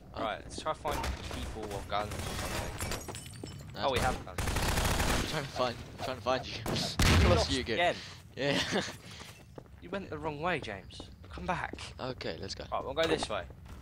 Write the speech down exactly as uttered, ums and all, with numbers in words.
Alright, let's try to find people or guns or something. No. Oh, we have guns. I'm trying to find, I'm trying to find you. Close to you again. Yeah. You went the wrong way, James. Come back. Okay, let's go. Right, we'll go this way.